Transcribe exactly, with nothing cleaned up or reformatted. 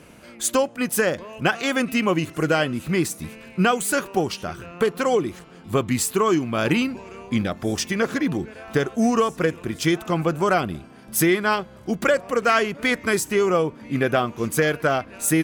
Vstopnice na Eventimovih prodajnih mestih, na vseh poštah, Petrolih, v Bistroju Marin in na pošti na Hribu, ter uro pred pričetkom v dvorani. Cena v predprodaji petnajst evrov in na dan koncerta